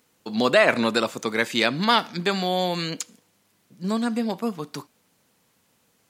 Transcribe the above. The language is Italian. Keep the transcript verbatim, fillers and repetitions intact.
moderno della fotografia, ma abbiamo non abbiamo proprio toccato